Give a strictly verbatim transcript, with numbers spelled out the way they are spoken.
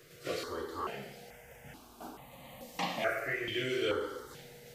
That's my time. After you do the